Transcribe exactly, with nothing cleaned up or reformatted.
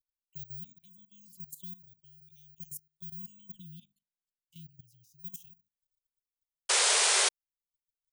Have you ever wanted to start your own podcast, but you don't know where to look? Anchor is your solution.